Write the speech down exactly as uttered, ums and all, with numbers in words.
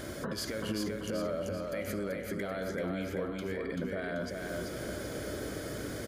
The schedule, uh, thankfully, like the guys that we've worked with in the past,